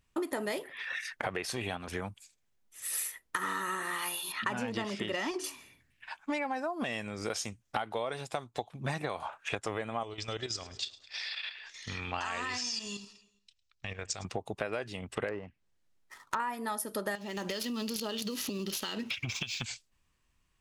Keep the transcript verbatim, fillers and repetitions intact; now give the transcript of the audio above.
Nome também? Acabei sujando, viu? Ai, a Ah, dívida é muito difícil. grande? Amiga, mais ou menos. Assim, agora já tá um pouco melhor. Já tô vendo uma luz no horizonte. Mas Ai, ainda tá um pouco pesadinho por aí. ai, nossa, eu tô devendo a Deus e mãe dos olhos do fundo, sabe?